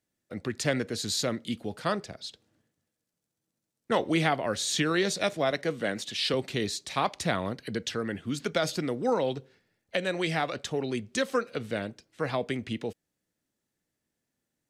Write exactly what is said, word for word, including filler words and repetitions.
and pretend that this is some equal contest. No, we have our serious athletic events to showcase top talent and determine who's the best in the world, and then we have a totally different event for helping people.